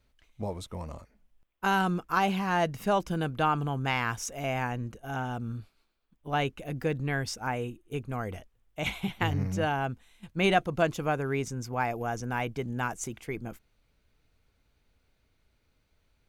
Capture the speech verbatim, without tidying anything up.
What was going on? Um, I had felt an abdominal mass, and um, like a good nurse, I ignored it and mm-hmm. um, made up a bunch of other reasons why it was, and I did not seek treatment.